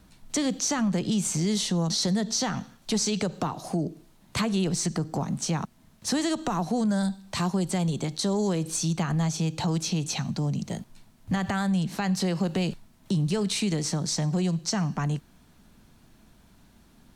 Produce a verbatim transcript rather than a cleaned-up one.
这个杖的意思是说，神的杖就是一个保护，它也有是个管教。所以这个保护呢，它会在你的周围击打那些偷窃抢夺你的。那当你犯罪会被引诱去的时候，神会用杖把你